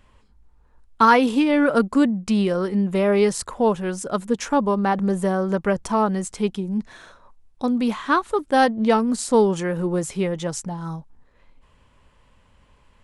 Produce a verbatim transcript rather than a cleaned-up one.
I hear a good deal in various quarters of the trouble Mademoiselle Le Breton is taking on behalf of that young soldier who was here just now.